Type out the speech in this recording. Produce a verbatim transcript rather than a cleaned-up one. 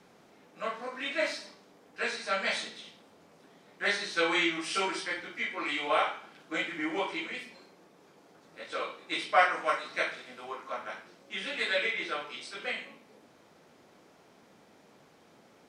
Not probably dress. Dress is a message. Dress is the way you show respect to people you are going to be working with. And so it's part of what is captured in the word conduct. Usually the ladies are, it's the men.